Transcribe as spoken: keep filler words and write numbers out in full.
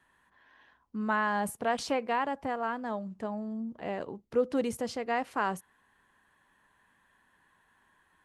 Mas para chegar até lá, não. Então, é, para o turista chegar é fácil.